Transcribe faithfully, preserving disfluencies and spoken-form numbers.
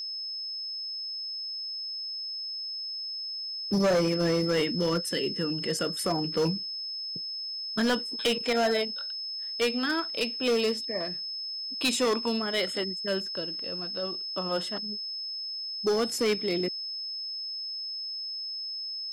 वही वही वही, बहुत सही थे उनके सब सॉन्ग तो। मतलब एक के बाद एक, एक ना एक प्लेलिस्ट है किशोर कुमार एसेंशियल्स करके, मतलब अ, शायद बहुत सही प्लेलिस्ट।